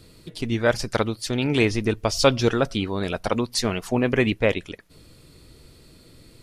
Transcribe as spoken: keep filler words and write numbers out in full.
Parecchie diverse traduzioni inglesi del passaggio relativo nella traduzione funebre di Pericle.